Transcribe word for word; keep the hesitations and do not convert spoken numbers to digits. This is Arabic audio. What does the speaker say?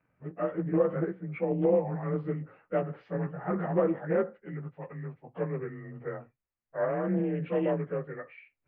دلوقتي هنقفل ان شاء الله وهروح انزل لعبه السمكه، هرجع بقى للحاجات اللي بتف... اللي بتفكرني بالبتاع، يعني ان شاء الله اعمل كده ما تقلقش.